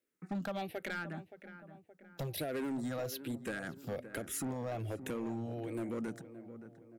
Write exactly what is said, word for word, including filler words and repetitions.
Punka mám fakt ráda. Tam třeba v jednom díle spíte v kapsulovém hotelu nebo jdete,